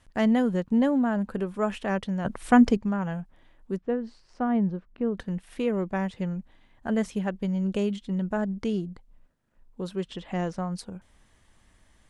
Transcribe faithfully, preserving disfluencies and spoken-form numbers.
I know that no man could have rushed out in that frantic manner, with those signs of guilt and fear about him, unless he had been engaged in a bad deed, was Richard Hare's answer.